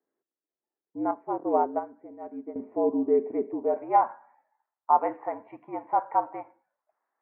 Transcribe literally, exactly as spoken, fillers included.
Nafarroa lantzen ari den foru dekretu berria, abeltzain txikientzat kalte.